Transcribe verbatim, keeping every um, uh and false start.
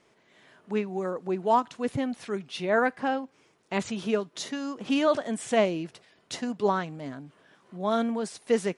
We were we walked with him through Jericho as he healed two healed and saved two blind men. One was physically